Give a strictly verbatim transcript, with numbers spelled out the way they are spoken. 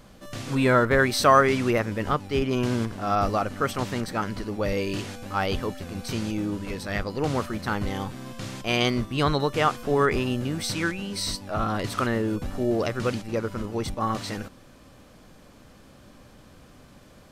We are very sorry we haven't been updating. Uh, a lot of personal things got into the way. I hope to continue because I have a little more free time now. And be on the lookout for a new series. Uh, it's going to pull everybody together from the voice box and